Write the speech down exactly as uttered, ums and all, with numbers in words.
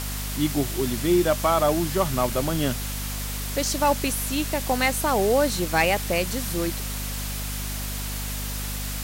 Igor Oliveira para o Jornal da Manhã. Festival Psica começa hoje e vai até dezoito.